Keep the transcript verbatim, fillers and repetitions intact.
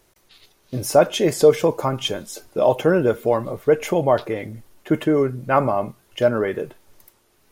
In such a social conscience, the alternative form of ritual marking, "tutu namam", generated.